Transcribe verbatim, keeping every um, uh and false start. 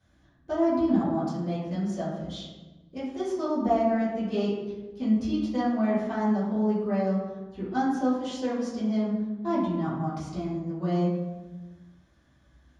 But I do not want to make them selfish. If this little beggar at the gate can teach them where to find the Holy Grail through unselfish service to him, I do not want to stand in the way."